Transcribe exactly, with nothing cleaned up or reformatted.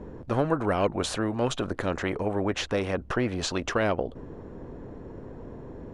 The homeward route was through most of the country over which they had previously traveled.